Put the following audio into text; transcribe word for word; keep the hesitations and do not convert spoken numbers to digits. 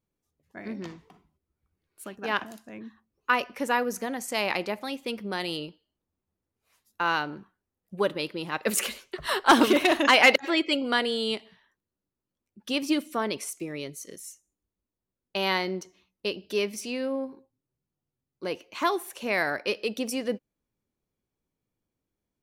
Right. Mm-hmm. It's like that yeah. kind of thing. I, because I was going to say, I definitely think money um, would make me happy. I was kidding. Um, yeah. I, I definitely think money gives you fun experiences. And it gives you, like, healthcare. It, it gives you the